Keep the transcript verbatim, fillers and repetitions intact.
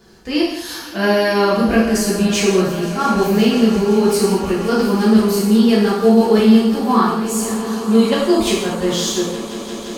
Вибрати собі чоловіка, бо в неї не було цього прикладу, вона не розуміє, на кого орієнтуватися. Ну і для хлопчика теж